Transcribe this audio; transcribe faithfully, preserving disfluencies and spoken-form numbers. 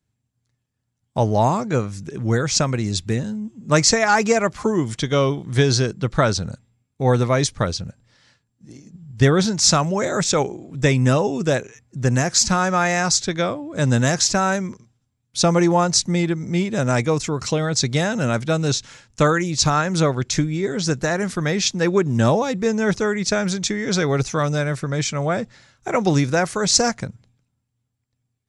a log of where somebody has been? Like, say I get approved to go visit the president or the vice president. There isn't somewhere, so they know that the next time I ask to go and the next time somebody wants me to meet and I go through a clearance again, and I've done this thirty times over two years, that that information, they wouldn't know I'd been there thirty times in two years. They would have thrown that information away. I don't believe that for a second.